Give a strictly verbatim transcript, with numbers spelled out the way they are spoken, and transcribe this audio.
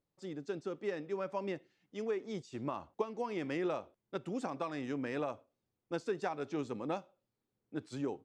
自己的政策变，另外一方面因为疫情嘛，观光也没了，那赌场当然也就没了，那剩下的就是什么呢？那只有